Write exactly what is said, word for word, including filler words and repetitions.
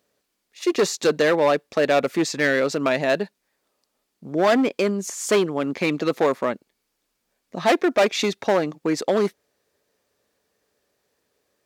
She just stood there while I played out a few scenarios in my head. One insane one came to the forefront. The hyperbike she's pulling weighs only